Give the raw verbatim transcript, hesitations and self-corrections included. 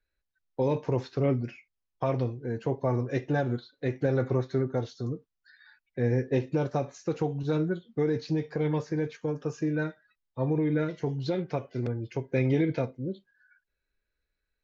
O da profiteroldür. Pardon, e, çok pardon, eklerdir. Eklerle profiterol karıştırılır. E, ekler tatlısı da çok güzeldir. Böyle içindeki kremasıyla, çikolatasıyla, hamuruyla çok güzel bir tatlıdır bence. Çok dengeli bir tatlıdır.